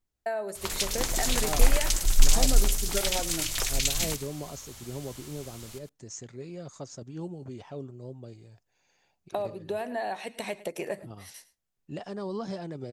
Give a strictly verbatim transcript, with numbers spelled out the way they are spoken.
واستكشافات امريكيه هم معاك بيصدروها لنا. آه، معاك. هم اصلا كده هم بيقوموا بعمليات سريه خاصه بيهم وبيحاولوا ان هم ي... اه ي... بيدوها لنا حته حته كده. اه لا انا والله انا ما